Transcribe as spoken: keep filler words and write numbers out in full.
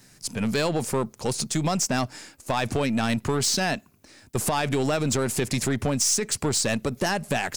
It's been available for close to two months now, five point nine percent. The five to elevens are at fifty-three point six percent, but that vaccine